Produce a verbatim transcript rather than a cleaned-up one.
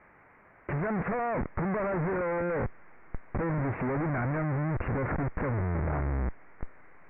기장차 분발하세요. 태인주씨, 여기 남양주 비가 살짝입니다.